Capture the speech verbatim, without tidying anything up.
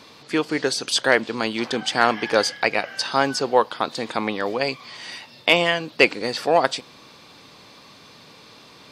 Feel free to subscribe to my YouTube channel because I got tons of more content coming your way. And thank you guys for watching.